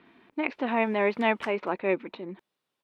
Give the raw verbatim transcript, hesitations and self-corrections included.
Next to home there is no place like Overton.